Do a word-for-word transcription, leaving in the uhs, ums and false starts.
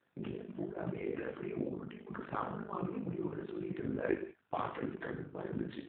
பூராமே எல்லாத்தையும் ஓட்டி ஒரு சாமானியமாக முடிவுகளை சொல்லிட்டு இருந்தாரு. பாட்டல் கடுப்பா இருந்துச்சு.